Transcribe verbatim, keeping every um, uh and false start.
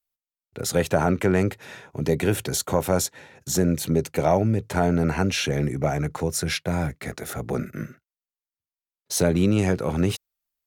Das rechte Handgelenk und der Griff des Koffers sind mit graumetallenen Handschellen über eine kurze Stahlkette verbunden. Salini hält auch nicht